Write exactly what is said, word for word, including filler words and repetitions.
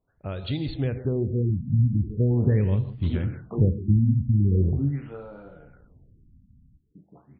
Uh, Jeannie Smith goes in before Gala. Okay.